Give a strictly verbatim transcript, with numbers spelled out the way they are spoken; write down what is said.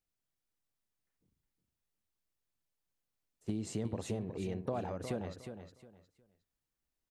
Sí, cien por ciento y en todas las versiones.